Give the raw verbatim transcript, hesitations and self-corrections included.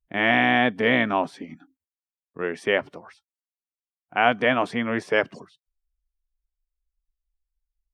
Adenosine receptors. Adenosine receptors.